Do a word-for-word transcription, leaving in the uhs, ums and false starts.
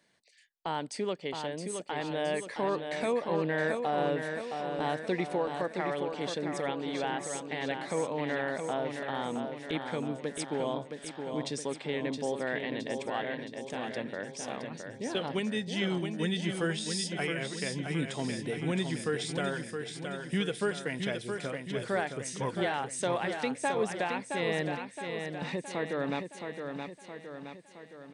Um, two locations. Um, two locations. I'm the co- co-owner of uh, thirty-four core power locations around the U S and a co-owner of um, APECO Movement School, which is located in Boulder and in Edgewater, down in Denver. So, yeah. So when did you when did you first? When did you first? I, I, I think you told me today. When did you first start? You were the first franchise with Co. Correct. Yeah. So I think that was back in. It's hard to remember. It's hard to remember. It's hard to remember.